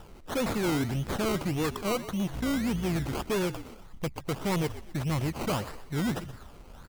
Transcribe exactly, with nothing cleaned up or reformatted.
Socially, and charity work ought to be so vividly understood that the performer is not itself religion.